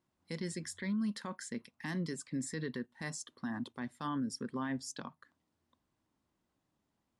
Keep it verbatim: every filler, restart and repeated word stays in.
It is extremely toxic and is considered a pest plant by farmers with livestock.